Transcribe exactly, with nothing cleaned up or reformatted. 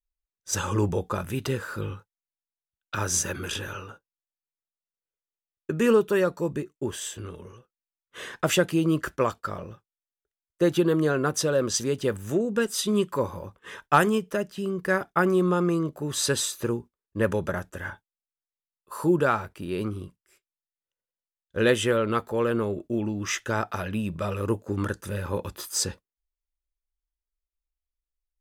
Zhluboka vydechl a zemřel. Bylo to, jako by usnul. Avšak Jeník plakal. Teď neměl na celém světě vůbec nikoho, ani tatínka, ani maminku, sestru nebo bratra. Chudák Jeník. Ležel na kolenou u lůžka a líbal ruku mrtvého otce.